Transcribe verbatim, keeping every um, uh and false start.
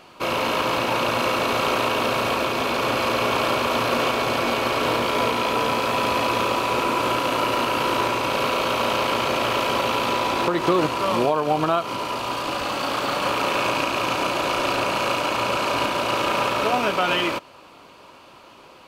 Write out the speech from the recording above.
Pretty cool. Water warming up. It's only about eighty.